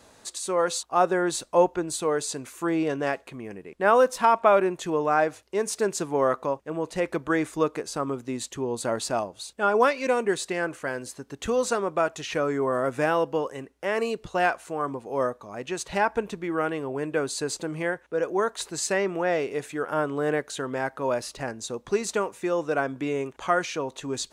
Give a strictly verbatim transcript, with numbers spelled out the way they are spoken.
source, others open source and free in that community. Now let's hop out into a live instance of Oracle and we'll take a brief look at some of these tools ourselves. Now I want you to understand, friends, that the tools I'm about to show you are available in any platform of Oracle. I just happen to be running a Windows system here, but it works the same way if you're on Linux or Mac O S ten. So please don't feel that I'm being partial to a